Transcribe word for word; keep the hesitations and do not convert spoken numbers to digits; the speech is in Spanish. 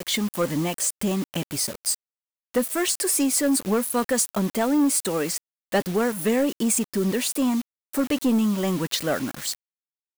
for the next ten episodes. The first two seasons were focused on telling stories that were very easy to understand for beginning language learners.